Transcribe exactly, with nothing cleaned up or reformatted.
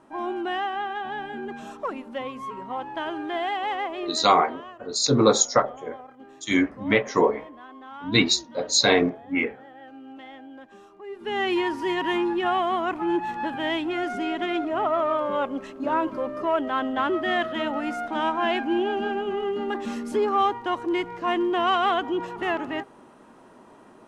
Design had a similar structure to Metroid, released that same year.